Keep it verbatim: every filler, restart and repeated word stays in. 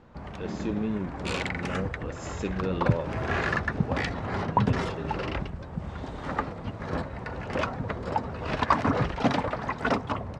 Assuming you don't know a single law of what mentioned.